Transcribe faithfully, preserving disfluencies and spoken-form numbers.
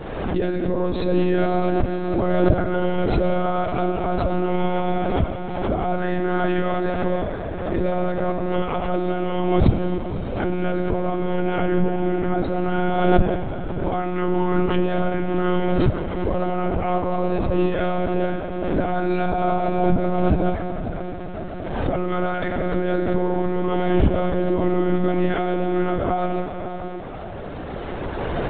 يدفع السيئات ويتناسى الحسنات. فعلينا أيها الإخوة إذا ذكرنا أخذنا مسلم أن نذكر ما نعرفه من حسنات وأنه من خيار الناس، ولا نتعرض لسيئات لعلها آثرته. فالملائكة يذكرون ما يشاهدون من بني آدم من أفعال